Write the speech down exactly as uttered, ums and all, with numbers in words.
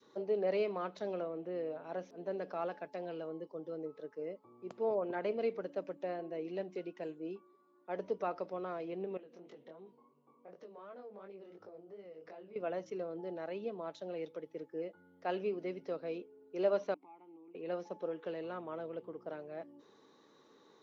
வந்து நெறைய மாற்றங்கள வந்து அரசு அந்தந்த காலகட்டங்கள்ல வந்து கொண்டு வந்துகிட்டு இருக்கு. இப்போ நடைமுறைப்படுத்தப்பட்ட அந்த இல்லம் தேடி கல்வி, அடுத்து பார்க்க போனா எண்ணும் எழுத்தும் திட்டம், அடுத்து மாணவ மாணவியர்களுக்கு வந்து கல்வி வளர்ச்சியில வந்து நெறைய மாற்றங்கள ஏற்படுத்தியிருக்கு. கல்வி உதவித்தொகை, இலவச பாடநூல், இலவச பொருட்கள் எல்லாம் மாணவர்களுக்கு குடுக்குறாங்க.